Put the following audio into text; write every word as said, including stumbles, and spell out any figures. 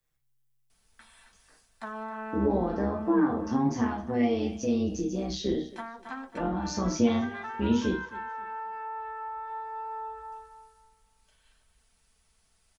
我的话，我通常会建议几件事。呃，首先允许